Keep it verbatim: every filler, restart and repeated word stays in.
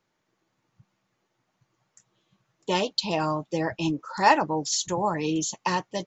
They tell their incredible stories at the